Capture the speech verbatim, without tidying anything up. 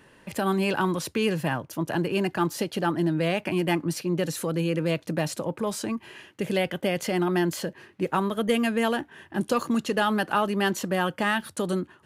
echt dan een heel ander speelveld. Want aan de ene kant zit je dan in een wijk en je denkt misschien dit is voor de hele wijk de beste oplossing. Tegelijkertijd zijn er mensen die andere dingen willen. En toch moet je dan met al die mensen bij elkaar tot een